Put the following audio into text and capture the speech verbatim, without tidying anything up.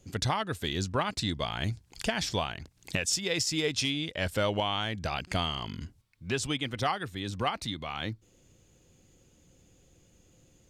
Photography is brought to you by CacheFly at C A C H E F L Y dot com. This Week in Photography is brought to you by